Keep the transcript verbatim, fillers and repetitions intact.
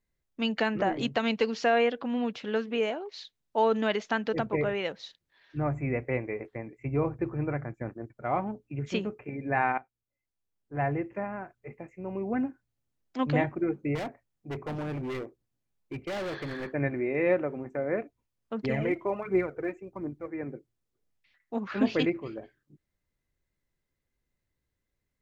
Me encanta. ¿Y Mm, también te gusta ver como mucho los videos? ¿O no eres tanto tampoco de Depe- videos? no, sí, depende, depende. Si yo estoy cogiendo la canción en el trabajo y yo Sí. siento que la, la letra está siendo muy buena, Ok. me da curiosidad de cómo es el video. ¿Y qué hago? Que me meto en el video, lo comienzo a ver Ok. y ahí me como el video, tres cinco minutos viendo. Uf, Como película.